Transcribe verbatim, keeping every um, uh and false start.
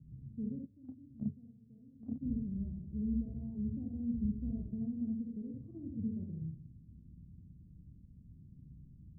용의자가 의사당 근처 보안 검색대로 차로 들이받은